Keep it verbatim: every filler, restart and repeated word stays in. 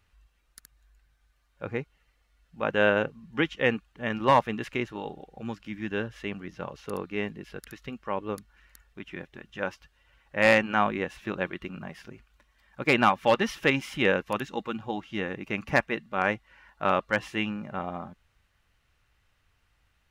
Okay, but the uh, bridge and and loft in this case will almost give you the same result. So again, it's a twisting problem which you have to adjust. And now yes, fill everything nicely. Okay, now for this face here, for this open hole here, you can cap it by uh, pressing uh,